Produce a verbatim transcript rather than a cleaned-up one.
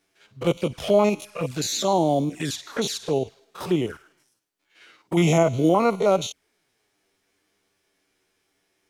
but the point of the psalm is crystal clear. We have one of God's